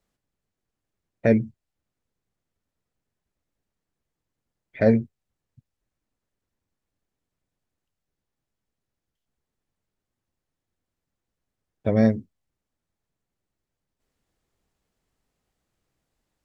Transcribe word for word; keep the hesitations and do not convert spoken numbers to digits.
حلو. حلو. تمام.